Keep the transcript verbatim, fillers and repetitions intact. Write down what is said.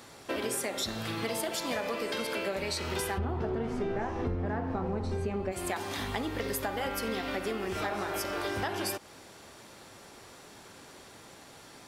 Ресепшн. На ресепшене работает русскоговорящий персонал, который всегда рад помочь всем гостям. Они предоставляют всю необходимую информацию. Также